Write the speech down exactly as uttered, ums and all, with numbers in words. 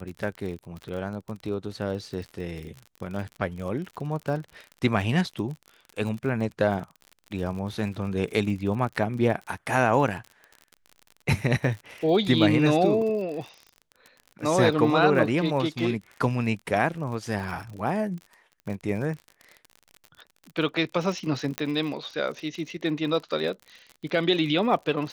ahorita que como estoy hablando contigo, tú sabes, este, bueno, español como tal. ¿Te imaginas tú en un planeta, digamos, en donde el idioma cambia a cada hora? ¿Te Oye, imaginas tú? no, O no, sea, ¿cómo hermano, que, lograríamos que, que, muni- comunicarnos? O sea, what? ¿Me entiendes? pero ¿qué pasa si nos entendemos? O sea, sí, sí, sí te entiendo a totalidad y cambia el idioma, pero